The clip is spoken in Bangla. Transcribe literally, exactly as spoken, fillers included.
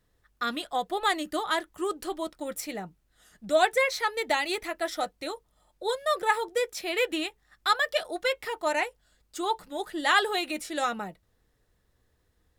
আমি অপমানিত আর ক্রুদ্ধ বোধ করছিলাম, দরজার সামনে দাঁড়িয়ে থাকা সত্ত্বেও অন্য গ্রাহকদের ছেড়ে দিয়ে আমাকে উপেক্ষা করায় চোখমুখ লাল হয়ে গেছিল আমার।